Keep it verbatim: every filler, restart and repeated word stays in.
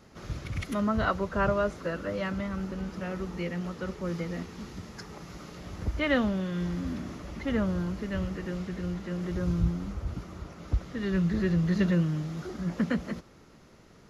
मम्मा का Abu car wash कर रहा है, या मैं हम दोनों थोड़ा रुक दे रहे हैं, मोटर खोल दे रहे हैं। टिडुंग टिडुंग टिडुंग टिडुंग टिडुंग टिडुंग टिडुंग टिडुंग टिडुंग टिडुंग